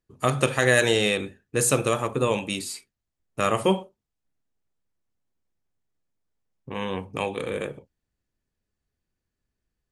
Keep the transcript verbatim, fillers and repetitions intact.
اكتر حاجه يعني لسه متابعها كده ون بيس، تعرفه؟ امم هو